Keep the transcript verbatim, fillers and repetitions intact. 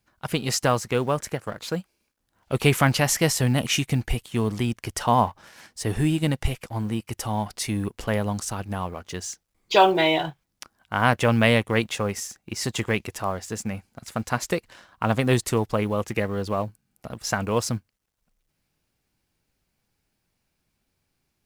I think your styles go well together, actually. Okay, Francesca, so next you can pick your lead guitar. So who are you going to pick on lead guitar to play alongside Nile Rodgers? John Mayer. Ah, John Mayer, great choice. He's such a great guitarist, isn't he? That's fantastic. And I think those two will play well together as well. That would sound awesome.